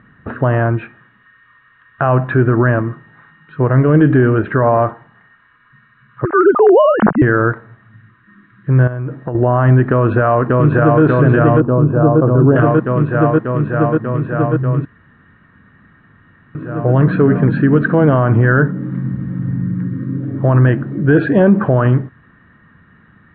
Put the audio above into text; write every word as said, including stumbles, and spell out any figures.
the flange out to the rim. So what I'm going to do is draw here, and then a line that goes out, goes out, goes out, goes out of the rim, goes out, goes out, goes out, goes out. Pulling so we can see what's going on here. I want to make this end point